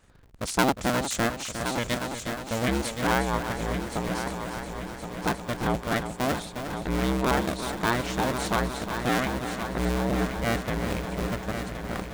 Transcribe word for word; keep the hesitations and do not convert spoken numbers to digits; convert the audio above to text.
The solitary search for cities, the winds fly on the wings of light, but with no great force, and meanwhile the sky showed signs of clearing and the moon appeared to me through the drifting night.